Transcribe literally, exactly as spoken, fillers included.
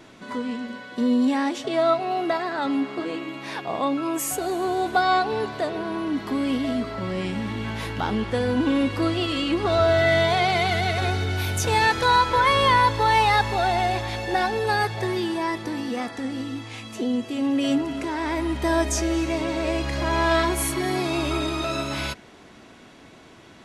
伊也向南飞，往事梦断几回，梦断几回。请搁飞啊飞啊飞，人啊对啊对啊对，天顶人间多一个脚水。